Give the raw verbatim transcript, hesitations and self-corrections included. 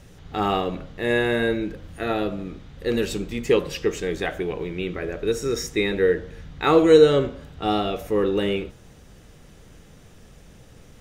Um, and um, and there's some detailed description of exactly what we mean by that. But this is a standard algorithm uh, for laying